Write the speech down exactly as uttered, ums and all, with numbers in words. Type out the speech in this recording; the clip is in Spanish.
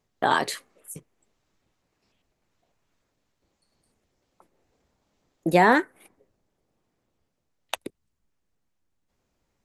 Claro, ¿ya?